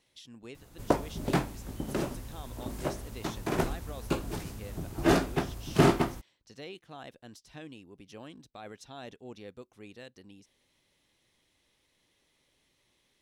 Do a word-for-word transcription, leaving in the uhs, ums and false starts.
With the Jewish news, still to come on this edition. Clive Roslin will be here for our Jewish shows. Today, Clive and Tony will be joined by retired audiobook reader Denise.